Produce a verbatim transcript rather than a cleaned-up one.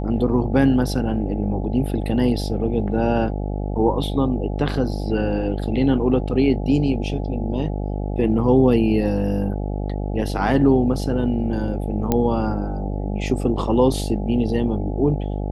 عند الرهبان مثلا اللي موجودين في الكنائس. الراجل ده هو أصلا اتخذ آه، خلينا نقول الطريق الديني بشكل ما، في إن هو ي- يسعى له مثلا، آه، في إن هو يشوف الخلاص الديني زي ما بيقول.